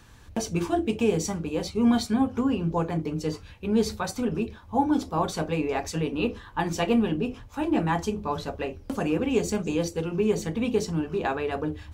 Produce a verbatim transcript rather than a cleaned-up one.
Before picking S and P S, you must know two important things. In which first will be how much power supply you actually need, and second will be find a matching power supply. For every S and P S, there will be a certification will be available.